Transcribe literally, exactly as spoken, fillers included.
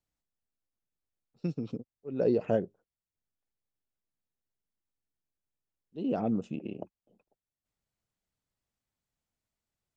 قول لي اي حاجه. ليه يا عم، في ايه؟